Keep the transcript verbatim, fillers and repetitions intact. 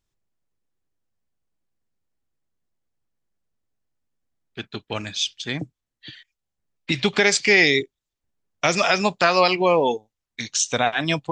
que tú pones, ¿sí? ¿Y tú crees que has, has notado algo extraño